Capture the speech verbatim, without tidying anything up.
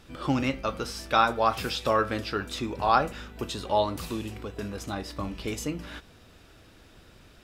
component of the Skywatcher Starventure two i, which is all included within this nice foam casing.